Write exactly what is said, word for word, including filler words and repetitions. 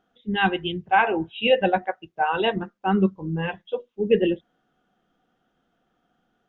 nave di entrare o uscire dalla capitale ammazzando commercio, fughe delle